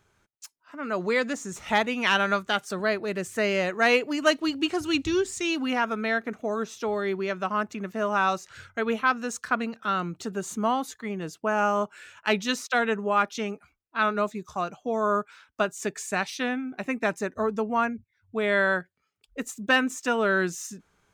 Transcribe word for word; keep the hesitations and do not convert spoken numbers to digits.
I don't know where this is heading. I don't know if that's the right way to say it, right? We like we because we do see we have American Horror Story, we have The Haunting of Hill House, right? We have this coming um to the small screen as well. I just started watching, I don't know if you call it horror, but Succession. I think that's it, or the one where it's Ben Stiller's